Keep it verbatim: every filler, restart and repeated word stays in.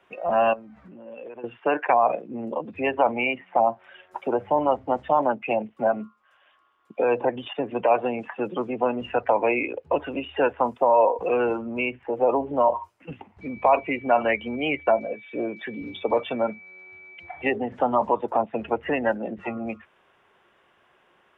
reżyserka odwiedza miejsca, które są naznaczone piętnem tragicznych wydarzeń z drugiej wojny światowej. Oczywiście są to miejsca zarówno bardziej znane, jak i mniej znane, czyli zobaczymy z jednej strony obozy koncentracyjne, między innymi